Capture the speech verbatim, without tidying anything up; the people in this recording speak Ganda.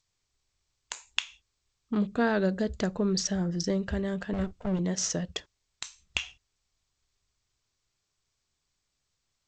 mukaaga gattako musanvu zenkanankana kkumi na ssatu.